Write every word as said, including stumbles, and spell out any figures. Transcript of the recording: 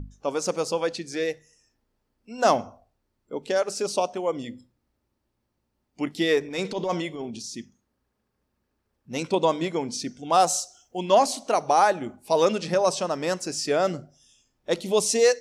Talvez essa pessoa vai te dizer, não, eu quero ser só teu amigo. Porque nem todo amigo é um discípulo. Nem todo amigo é um discípulo, mas o nosso trabalho, falando de relacionamentos esse ano, é que você